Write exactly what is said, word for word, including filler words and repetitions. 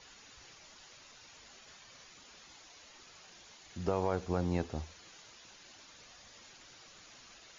давай планета